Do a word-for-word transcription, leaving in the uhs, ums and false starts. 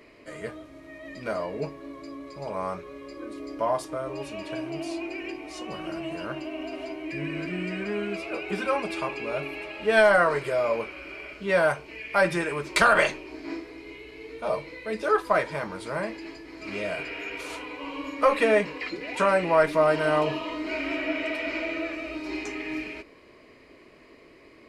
No. Hold on. There's boss battles and tents. Somewhere around here. Is it on the top left? Yeah, there we go. Yeah, I did it with Kirby! Oh, right, there are five hammers, right? Yeah. Okay, trying Wi-Fi now.